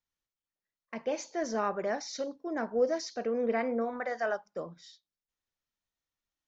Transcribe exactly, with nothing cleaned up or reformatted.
Aquestes obres són conegudes per un gran nombre de lectors.